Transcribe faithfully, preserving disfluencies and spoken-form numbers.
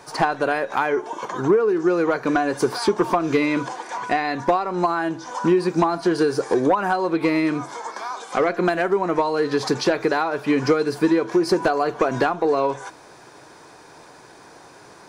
tab that I, I really, really recommend. It's a super fun game. And bottom line, Music Monsters is one hell of a game. I recommend everyone of all ages to check it out. If you enjoyed this video, please hit that like button down below.